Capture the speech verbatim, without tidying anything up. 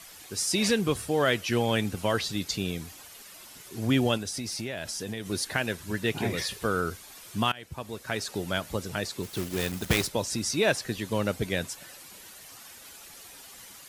The season before I joined the varsity team, we won the C C S, and it was kind of ridiculous nice. for my public high school, Mount Pleasant High School, to win the baseball C C S because you're going up against